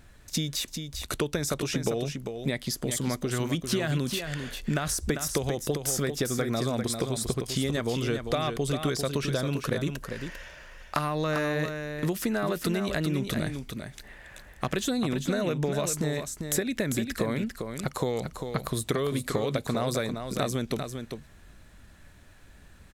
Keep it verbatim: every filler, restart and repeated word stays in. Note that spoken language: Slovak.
cítiť, kto ten Satoshi bol, nejakým spôsobom, akože ho vytiahnuť naspäť z toho podsvetia, to tak nazvám, alebo z toho, z toho tieňa von, že tá, pozri, tu je Satoshi, dajme mu kredit. Ale vo finále to není ani nutné. A prečo nie je nutné? Lebo vlastne celý ten Bitcoin ako, ako zdrojový kód, ako naozaj, nazvem to